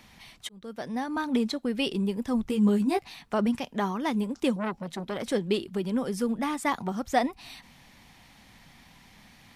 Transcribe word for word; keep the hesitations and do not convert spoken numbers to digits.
Chúng tôi vẫn mang đến cho quý vị những thông tin mới nhất và bên cạnh đó là những tiểu mục mà chúng tôi đã chuẩn bị với những nội dung đa dạng và hấp dẫn.